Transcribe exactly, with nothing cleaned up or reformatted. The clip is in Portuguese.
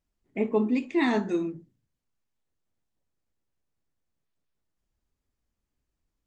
É complicado.